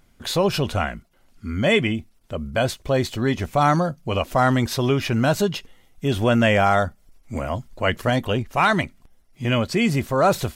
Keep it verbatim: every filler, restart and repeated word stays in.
Social Time. Maybe the best place to reach a farmer with a farming solution message is when they are, well, quite frankly, farming. You know, it's easy for us to